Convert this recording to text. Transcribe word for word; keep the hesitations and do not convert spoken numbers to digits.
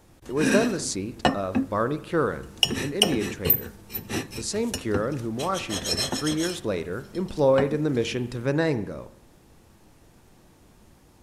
It was then the seat of Barney Curran, an Indian trader, the same Curran whom Washington, three years later, employed in the mission to Venango.